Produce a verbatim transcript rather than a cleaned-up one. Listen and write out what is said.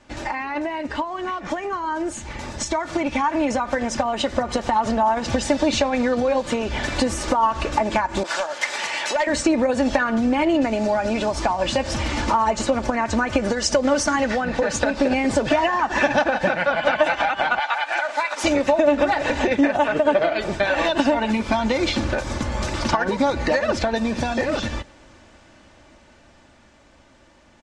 And then calling all Klingons, Starfleet Academy is offering a scholarship for up to one thousand dollars for simply showing your loyalty to Spock and Captain Kirk. Writer Steve Rosen found many, many more unusual scholarships. Uh, I just want to point out to my kids, there's still no sign of one for sleeping in, so get up. Start practicing your folding grip. Yeah. You got to start a new foundation. There you go. Got to start a new foundation.